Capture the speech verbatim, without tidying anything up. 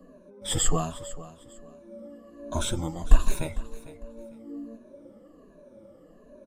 Ce soir, en ce moment parfait,